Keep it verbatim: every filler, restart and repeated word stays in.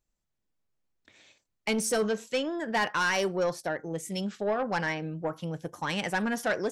And so the thing that I will start listening for when I'm working with a client is I'm going to start listening